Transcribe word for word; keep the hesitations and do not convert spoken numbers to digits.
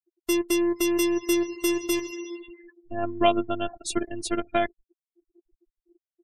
um, rather than a sort of insert effect.